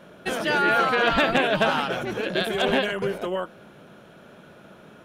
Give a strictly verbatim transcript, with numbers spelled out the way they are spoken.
It's the only name we have to work.